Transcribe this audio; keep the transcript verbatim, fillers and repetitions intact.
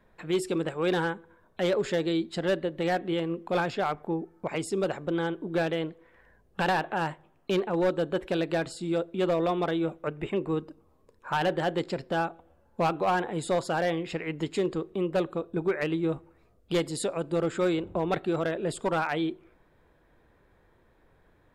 xafiiska madaxweynaha ayaa u sheegay jaradda The Guardian golaha shacabku waxay si madax bannaan u gaadheen qaraar ah in awoodda dadka la gaarsiiyo iyadoo loo marayo codbixin guud. xaaladda hadda jirta waa go'aan ay soo saareen sharci dejintu in dalka lagu celiyo geedi socod doorashooyin oo markii hore la isku raacay